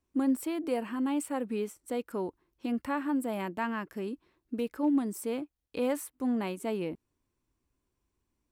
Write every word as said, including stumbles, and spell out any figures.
मोनसे देरहानाय सार्भिस जायखौ हेंथा हानजाया दाङाखै बेखौ मोनसे एस बुंनाय जायो।